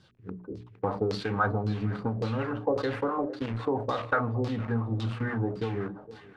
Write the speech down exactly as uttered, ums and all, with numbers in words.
possa ser mais ou menos isso para nós, mas de qualquer forma, sim, só o facto de estarmos ali dentro do swing daquele,